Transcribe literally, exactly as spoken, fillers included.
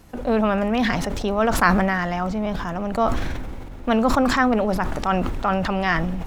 เออทำไมมันไม่หายสักทีว่ารักษามานานแล้วใช่ไหมคะแล้วมันก็มันก็ค่อนข้างเป็นอุปสรรคตอนตอนทำงาน